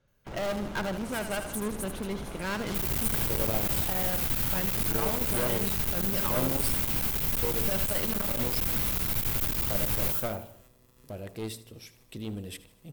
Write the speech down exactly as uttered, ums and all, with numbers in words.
Ähm, aber dieser Satz löst natürlich gerade in Bezug äh, beim Frausein bei mir aus, dass da immer noch... Para trabajar para que estos crímenes en